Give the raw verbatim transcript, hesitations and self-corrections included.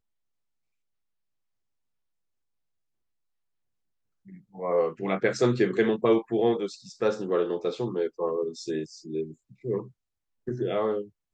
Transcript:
Pour, euh, pour la personne qui est vraiment pas au courant de ce qui se passe niveau alimentation, mais enfin, c'est c'est fou, hein. Ah ouais.